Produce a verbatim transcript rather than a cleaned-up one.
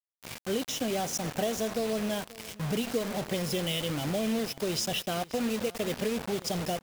Lično ja sam prezadovoljna brigom o penzionerima. Moj muž koji sa štapom ide, kad je prvi put sam ga